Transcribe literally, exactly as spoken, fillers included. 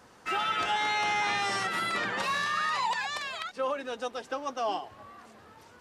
調理のちょっと一言。